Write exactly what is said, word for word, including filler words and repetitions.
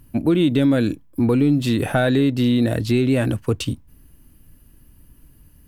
Un ɓuri demal mbolumji ha leydi Najeriya no foti.